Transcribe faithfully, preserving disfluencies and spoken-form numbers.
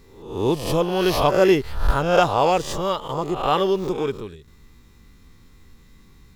রোদ ঝলমলে সকালে ঠান্ডা হাওয়ার ছোঁয়া আমাকে প্রাণবন্ত করে তোলে।